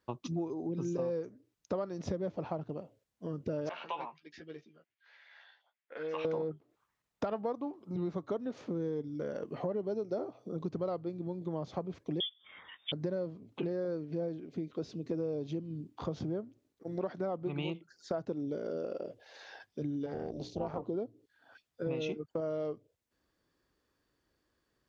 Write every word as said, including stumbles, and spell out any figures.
وال بالضبط. طبعًا الانسيابية في الحركة بقى، وأنت صح طبعًا. flexibility بقى. صح طبعًا. آآ تعرف برضه اللي بيفكّرني في ال بحوار البادل ده، أنا كنت بالعب بينج بونج مع أصحابي في الكلية، عندنا في الكلية فيها في قسم كده gym خاص بيها، ونروح نلعب بينج بونج جميل. في ساعة ال ال الاستراحة وكده. ماشي. آآ ف